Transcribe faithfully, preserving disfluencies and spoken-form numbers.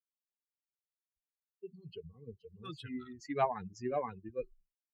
都non c'è, ma non c'è, non si, si va avanti, si va avanti.